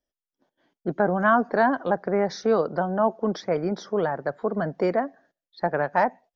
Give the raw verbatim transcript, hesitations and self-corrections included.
I per una altra, la creació del nou Consell Insular de Formentera, segregat,